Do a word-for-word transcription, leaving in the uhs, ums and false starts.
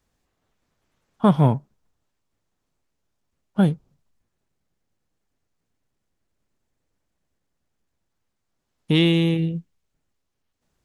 はは。はい。ええ